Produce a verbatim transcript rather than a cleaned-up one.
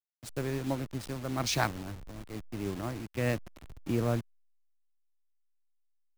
és molt difícil de marxar-ne, com aquell qui diu, no? I, que, i la